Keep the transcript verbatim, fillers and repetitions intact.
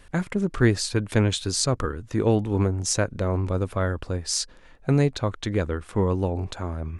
After the priest had finished his supper, the old woman sat down by the fireplace, and they talked together for a long time.